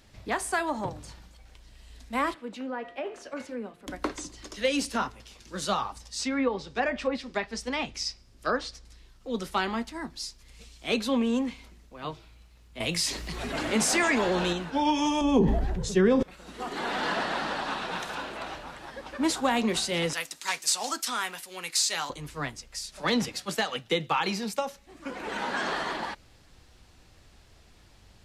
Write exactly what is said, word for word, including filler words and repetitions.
Yes, I will hold. Matt, would you like eggs or cereal for breakfast? Today's topic, resolved. Cereal is a better choice for breakfast than eggs. First, we'll define my terms. Eggs will mean, well, eggs. And cereal will mean... Ooh, cereal? Miss Wagner says I have to practice all the time if I want to excel in forensics. Forensics? What's that, like dead bodies and stuff?